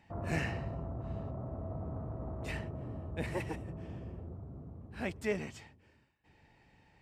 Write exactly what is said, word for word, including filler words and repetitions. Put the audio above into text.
I did it.